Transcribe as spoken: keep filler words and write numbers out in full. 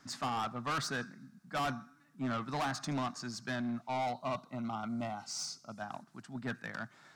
It's five, a verse that God, you know, over the last two months has been all up in my mess about, which we'll get there.